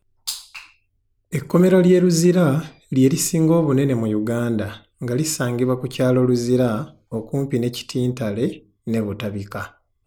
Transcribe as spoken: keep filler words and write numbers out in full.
Ekkomero ly'e Luzira lye lisinga obunene mu Uganda nga lisangibwa ku kyalo Luzira okumpi ne Kitintale ne Butabika.